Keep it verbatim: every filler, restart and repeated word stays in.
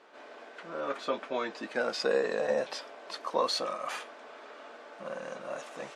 Well, at some point you kind of say, eh, it's, it's close enough. And I think